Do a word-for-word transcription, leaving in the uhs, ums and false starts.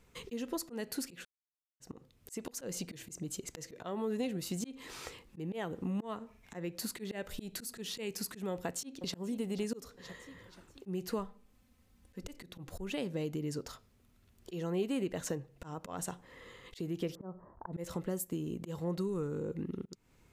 Et je pense qu'on a tous quelque chose à ce moment. C'est pour ça aussi que je fais ce métier. C'est parce qu'à un moment donné, je me suis dit, mais merde, moi, avec tout ce que j'ai appris, tout ce que je sais et tout ce que je mets en pratique, j'ai envie d'aider les autres. Mais toi, peut-être que ton projet va aider les autres. Et j'en ai aidé des personnes par rapport à ça. J'ai aidé quelqu'un à mettre en place des, des randos euh,